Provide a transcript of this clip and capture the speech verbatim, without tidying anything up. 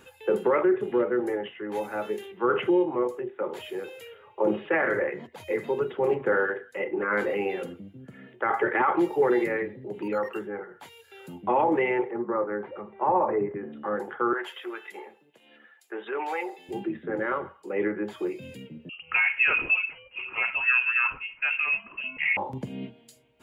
The Brother to Brother Ministry will have its virtual monthly fellowship on Saturday, April the twenty-third at nine a.m. Doctor Alton Cornegay will be our presenter. All men and brothers of all ages are encouraged to attend. The Zoom link will be sent out later this week.